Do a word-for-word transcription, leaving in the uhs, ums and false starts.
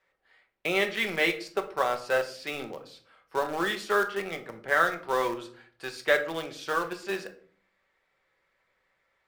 Angie makes the process seamless, from researching and comparing pros to scheduling services